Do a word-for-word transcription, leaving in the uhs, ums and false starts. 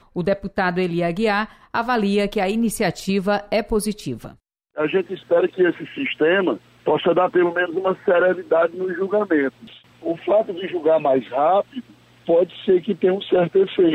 O deputado Eli Aguiar avalia que a iniciativa é positiva. A gente espera que esse sistema possa dar pelo menos uma celeridade nos julgamentos. O fato de julgar mais rápido pode ser que tenha um certo efeito.